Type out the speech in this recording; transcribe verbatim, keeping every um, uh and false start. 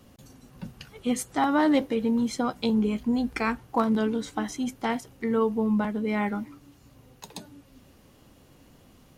Estaba de permiso en Guernica cuando los fascistas lo bombardearon.